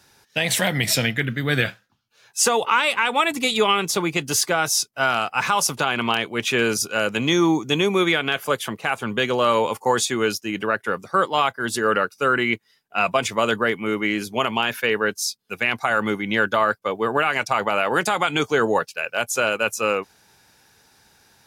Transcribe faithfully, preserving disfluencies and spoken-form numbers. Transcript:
Thanks for having me, Sonny. Good to be with you. So I, I wanted to get you on so we could discuss uh, A House of Dynamite, which is uh, the new the new movie on Netflix from Catherine Bigelow, of course, who is the director of The Hurt Locker, Zero Dark Thirty, a bunch of other great movies. One of my favorites, the vampire movie Near Dark, but we're we're not going to talk about that. We're going to talk about nuclear war today. That's a that's a